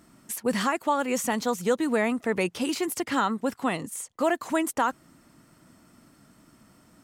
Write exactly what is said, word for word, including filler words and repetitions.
With high-quality essentials you'll be wearing for vacations to come with Quince. Go to quince dot com.